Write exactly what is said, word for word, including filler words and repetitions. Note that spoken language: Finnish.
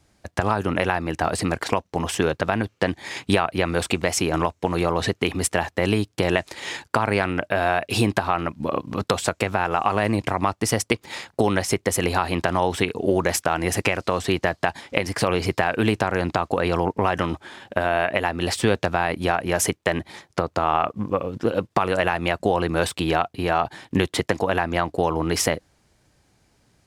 että laidun eläimiltä on esimerkiksi loppunut syötävä nytten ja, ja myöskin vesi on loppunut, jolloin sitten ihmiset lähtee liikkeelle. Karjan äh, hintahan tuossa keväällä aleni dramaattisesti, kunnes sitten se lihahinta nousi uudestaan ja se kertoo siitä, että ensiksi oli sitä ylitarjontaa, kun ei ollut laidun äh, eläimille syötävää ja, ja sitten tota, paljon eläimiä kuoli myöskin ja, ja nyt sitten kun eläimiä on kuollut, niin se